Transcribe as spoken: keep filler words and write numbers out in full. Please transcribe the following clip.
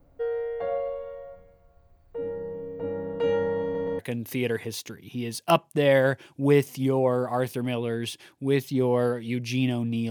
Theater history. He is up there with your Arthur Millers, with your Eugene O'Neill.